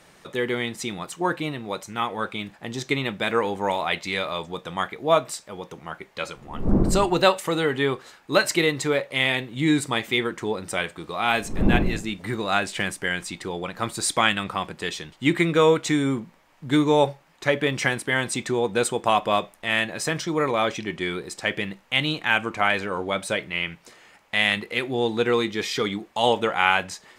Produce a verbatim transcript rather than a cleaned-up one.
what they're doing, seeing what's working and what's not working, and just getting a better overall idea of what the market wants and what the market doesn't want. So without further ado, let's get into it and use my favorite tool inside of Google Ads, and that is the Google Ads Transparency tool when it comes to spying on competition. You can go to Google, type in transparency tool, this will pop up, and essentially what it allows you to do is type in any advertiser or website name, and it will literally just show you all of their ads.